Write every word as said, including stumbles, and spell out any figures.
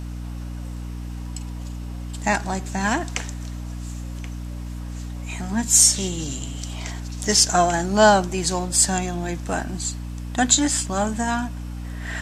That like that. And let's see. This, oh, I love these old celluloid buttons. Don't you just love that?